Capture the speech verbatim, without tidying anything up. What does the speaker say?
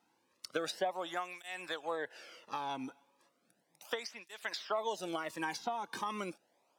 There were several young men that were um, facing different struggles in life, and I saw a common